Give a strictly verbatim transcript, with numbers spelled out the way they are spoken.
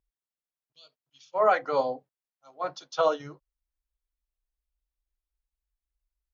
But before I go, I want to tell you